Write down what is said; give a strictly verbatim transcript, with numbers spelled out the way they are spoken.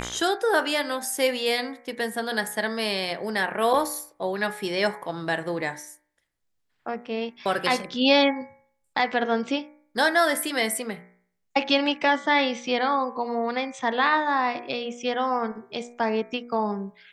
Yo todavía no sé bien, estoy pensando en hacerme un arroz o unos fideos con verduras. Ok. Porque ya... Aquí en... Ay, perdón, sí. No, no, decime, decime. Aquí en mi casa hicieron como una ensalada e hicieron espagueti con